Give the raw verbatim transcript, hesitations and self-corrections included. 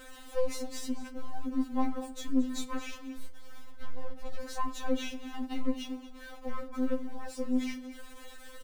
Faces seek alone with one of two expressions. Exaltation and energy, or good and resolution.